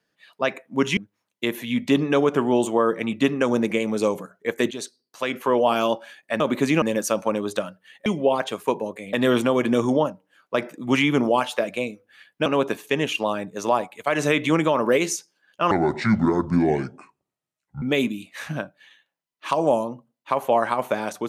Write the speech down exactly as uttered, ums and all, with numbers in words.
Like, would you, if you didn't know what the rules were and you didn't know when the game was over, if they just played for a while and no, because you know, then at some point it was done. You watch a football game and there was no way to know who won. Like, would you even watch that game? I don't know what the finish line is like. If I just say, hey, do you want to go on a race? I don't know about you, but I'd be like, maybe. How long, how far, how fast, what's